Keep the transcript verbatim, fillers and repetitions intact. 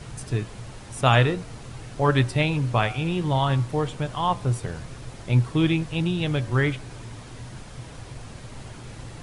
cited or detained by any law enforcement officer, including any immigration